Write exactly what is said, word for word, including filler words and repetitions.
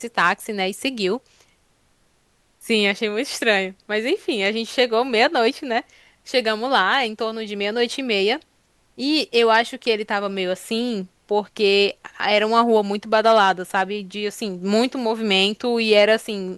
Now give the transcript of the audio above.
esse táxi, né, e seguiu. Sim, achei muito estranho. Mas enfim, a gente chegou meia-noite, né? Chegamos lá em torno de meia-noite e meia. E eu acho que ele tava meio assim, porque era uma rua muito badalada, sabe? De assim, muito movimento e era assim,